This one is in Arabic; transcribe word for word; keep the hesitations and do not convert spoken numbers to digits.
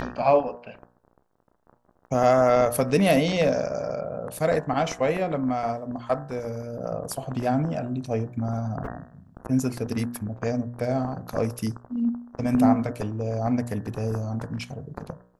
تتعوض ده. ف... فالدنيا ايه آه، فرقت معاه شوية لما لما حد آه، صاحبي يعني قال لي طيب ما تنزل تدريب في مكان وبتاع كاي تي، مم. ان انت مم. عندك ال... عندك البداية، عندك مش عارف ايه كده.